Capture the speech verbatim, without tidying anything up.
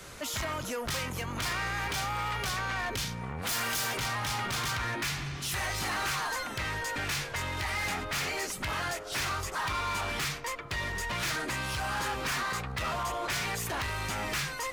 Show you when you're mine, oh mine, mine, oh mine. Treasure, that is what you are. Honey, you're my golden star.